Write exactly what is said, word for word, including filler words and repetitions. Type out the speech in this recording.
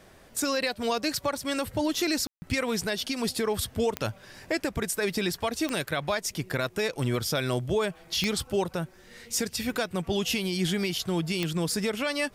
Целый ряд молодых спортсменов получили свои первые значки мастеров спорта. Это представители спортивной акробатики, карате, универсального боя, чир-спорта. Сертификат на получение ежемесячного денежного содержания